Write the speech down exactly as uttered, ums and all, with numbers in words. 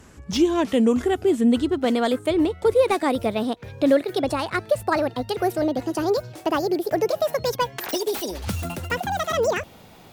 जी हाँ, तेंदुलकर अपनी जिंदगी पे बनने वाली फिल्म में खुद ही अदाकारी कर रहे हैं। तेंदुलकर के बजाय आप किस बॉलीवुड एक्टर को इस रोल में देखना चाहेंगे? बताइए बीबीसी उर्दू के फेसबुक पेज पर।